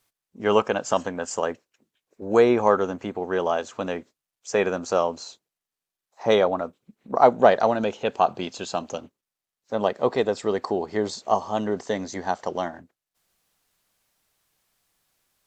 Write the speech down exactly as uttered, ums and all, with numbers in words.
you're looking at something that's like way harder than people realize when they say to themselves, hey, I want to, I, right, I want to make hip hop beats or something. They're like, okay, that's really cool. Here's a hundred things you have to learn.